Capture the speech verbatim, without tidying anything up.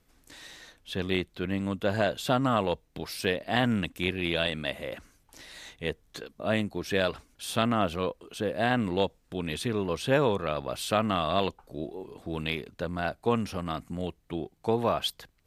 Se liittyy niin kuin tähän sanaloppuun se N-kirjaimeen. Että aina kun siellä sanassa se N loppu, niin silloin seuraava sana alkuun, niin tämä konsonant muuttuu kovasti